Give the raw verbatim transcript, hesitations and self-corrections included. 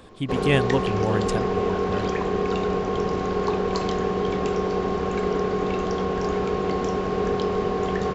He began looking more intently at her.